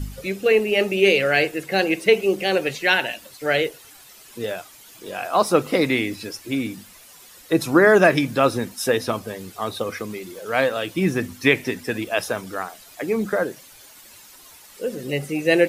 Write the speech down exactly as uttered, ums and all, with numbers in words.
you play in the N B A, right? It's kind of, you're taking kind of a shot at us, right? Yeah, yeah. Also, K D is just he. It's rare that he doesn't say something on social media, right? Like he's addicted to the S M grind. I give him credit. Listen, it's, he's enter-